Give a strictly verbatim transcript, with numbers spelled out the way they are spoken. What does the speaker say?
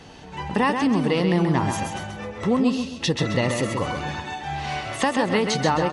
Vratimo vreme unazad, punih četrdeset godina. Sada već dalek